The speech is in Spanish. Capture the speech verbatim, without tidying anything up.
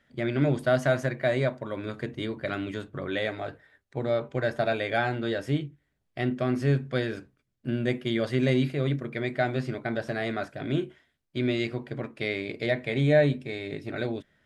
Y a mí no me gustaba estar cerca de ella por lo mismo que te digo, que eran muchos problemas, por, por estar alegando y así. Entonces, pues, mm, de que yo sí le dije, oye, ¿por qué me cambias si no cambiaste a nadie más que a mí? Y me dijo que porque ella quería y que si no le gustaba.